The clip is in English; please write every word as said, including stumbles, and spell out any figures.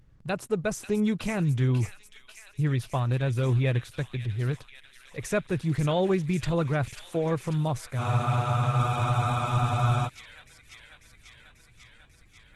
That's the best thing you can do, he responded as though he had expected to hear it. Except that you can always be telegraphed for from Moscow.